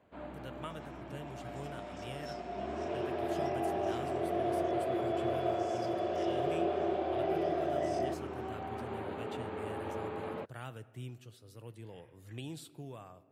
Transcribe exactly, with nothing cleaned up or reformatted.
Teda máme takú tému, že vojna a mier, to je taký všeobecný názov, z toho sa poslucháči veľa pohli, ale predpokladám, že dnes sa teda budeme vo väčšej miere zaoberať práve tým, čo sa zrodilo v Minsku a